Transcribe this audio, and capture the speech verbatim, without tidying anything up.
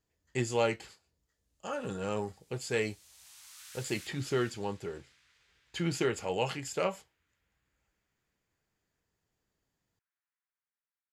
is like, I don't know, let's say, let's say two-thirds, one-third. Two-thirds halachic stuff,